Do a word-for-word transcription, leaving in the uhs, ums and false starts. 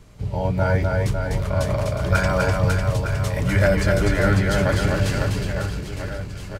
all night, night, night, uh, loud, loud, loud, and you had to really earn your